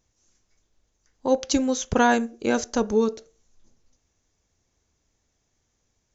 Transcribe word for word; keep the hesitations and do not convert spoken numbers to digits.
оптимус прайм и автобот